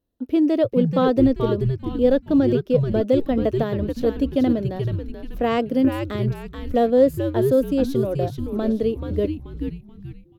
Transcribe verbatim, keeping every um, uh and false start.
ആഭ്യന്തര ഉൽപാദനത്തിലും ഇറക്കുമതിക്ക് ബദൽ കണ്ടെത്താനും ശ്രദ്ധിക്കണമെന്ന് ഫ്രാഗ്രൻസ് ആൻഡ് ഫ്ലവേഴ്സ് അസോസിയേഷനോട് മന്ത്രി ഗഡ്